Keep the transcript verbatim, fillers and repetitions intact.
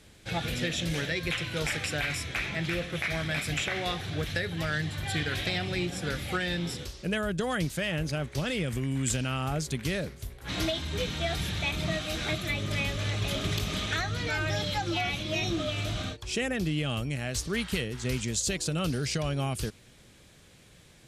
competition where they get to feel success and do a performance and show off what they've learned to their families, to their friends. And their adoring fans have plenty of oohs and ahs to give. It makes me feel special because my grandma and I'm gonna do the here. Shannon DeYoung has three kids, ages six and under, showing off their